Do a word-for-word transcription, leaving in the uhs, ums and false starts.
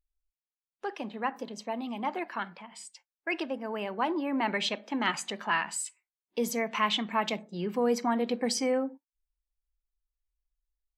Book Interrupted is running another contest. We're giving away a one-year membership to Masterclass. Is there a passion project you've always wanted to pursue?